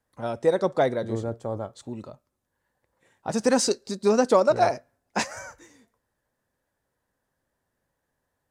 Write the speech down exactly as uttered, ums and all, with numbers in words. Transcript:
uh, तेरा कब का है ग्रेजुएशन? दो हज़ार चौदह स्कूल का। अच्छा तेरा दो हज़ार चौदह का है।